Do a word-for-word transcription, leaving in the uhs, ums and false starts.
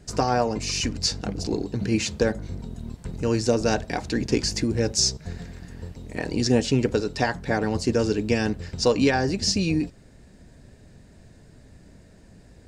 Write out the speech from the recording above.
style, and shoot, I was a little impatient there. He always does that after he takes two hits. And he's going to change up his attack pattern once he does it again. So yeah, as you can see, you